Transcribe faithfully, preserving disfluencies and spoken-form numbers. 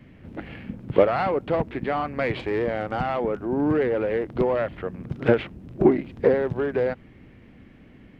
But I would talk to John Macy, and I would really go after him this week, every day.